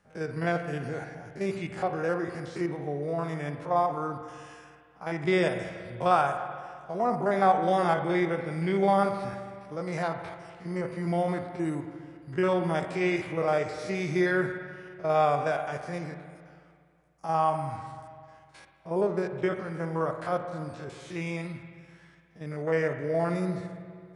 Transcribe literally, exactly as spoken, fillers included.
It meant, I think he covered every conceivable warning in Proverbs. I did, but I want to bring out one, I believe it's a nuance. Let me have, give me a few moments to build my case, what I see here, uh, that I think um, a little bit different than we're accustomed to seeing in the way of warnings.